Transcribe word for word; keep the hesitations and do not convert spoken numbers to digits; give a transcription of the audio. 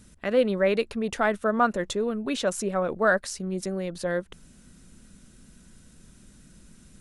At any rate, it can be tried for a month or two, and we shall see how it works, he musingly observed.